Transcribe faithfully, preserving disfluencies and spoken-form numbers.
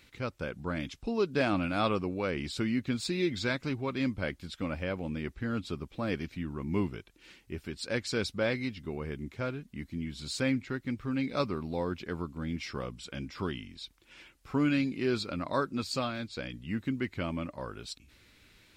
cut that branch. Pull it down and out of the way so you can see exactly what impact it's going to have on the appearance of the plant if you remove it. If it's excess baggage, go ahead and cut it. You can use the same trick in pruning other large evergreen shrubs and trees. Pruning is an art and a science, and you can become an artist.